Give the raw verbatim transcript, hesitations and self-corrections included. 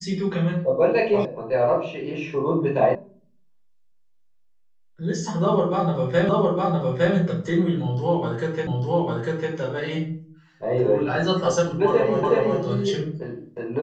سي اتنين كمان. طب بقول لك ايه، ما تعرفش ايه الشروط بتاعتها؟ لسه هدور بقى انا فاهم، دور بقى انا فاهم، انت بتنوي الموضوع وبعد كده تبدا الموضوع وبعد كده تبدا بقى ايه، ايوه تقول ايوه. عايز اطلع اسافر بره الليترالي بره الليترالي برضه دي هنشم.